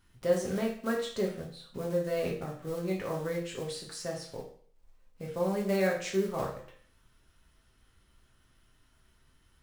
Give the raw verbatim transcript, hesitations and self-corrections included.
It doesn't make much difference whether they are brilliant or rich or successful, if only they are true-hearted.